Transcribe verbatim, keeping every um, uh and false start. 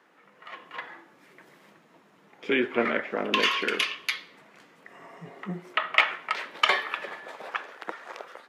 So you just put them extra on to make sure. Mm-hmm.